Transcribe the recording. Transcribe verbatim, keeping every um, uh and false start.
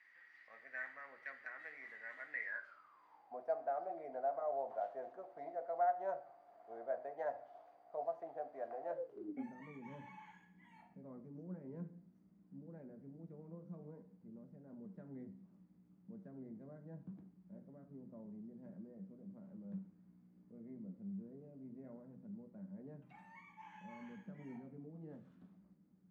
Còn cái giá một trăm tám mươi nghìn là giá bán lẻ. một trăm tám mươi nghìn là đã bao gồm cả tiền cước phí cho các bác nhá. Gửi về tới nhà, không phát sinh thêm tiền nữa nhá. một trăm tám mươi nghìn thôi. Thế còn cái mũ này nhá. Mũ này là cái mũ chống nốt không ấy thì nó sẽ là một trăm nghìn. một trăm nghìn các bác nhá. Đấy, các bác nhu cầu thì liên hệ với số điện thoại mà tôi ghi ở phần dưới video hay phần mô tả nhá. À, một trăm nghìn cho cái mũ như này.